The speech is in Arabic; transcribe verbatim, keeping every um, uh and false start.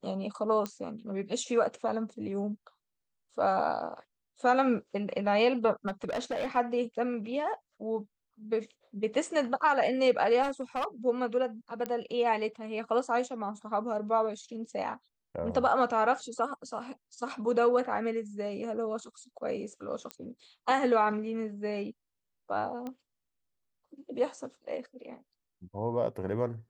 يعني خلاص يعني ما بيبقاش في وقت فعلا في اليوم. ف فعلا ال- العيال ب... ما بتبقاش لاقي حد يهتم بيها، وبتسند بقى على ان يبقى ليها صحاب، هم دول بدل ايه عيلتها، هي خلاص عايشة مع صحابها اربعة وعشرين ساعة. انت اه. بقى ما تعرفش صح صح صاحبه دوت عامل ازاي، هل هو شخص كويس، هل هو شخص اهله عاملين ازاي. ف بيحصل في الاخر يعني. هو بقى غالبا